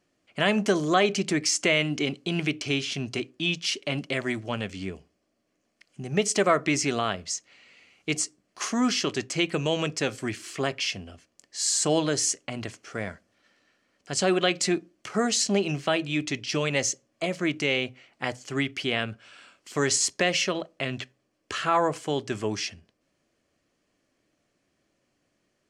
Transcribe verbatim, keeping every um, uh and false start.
And I'm delighted to extend an invitation to each and every one of you. In the midst of our busy lives, it's crucial to take a moment of reflection, of solace, and of prayer. That's why I would like to personally invite you to join us every day at three p m for a special and powerful devotion.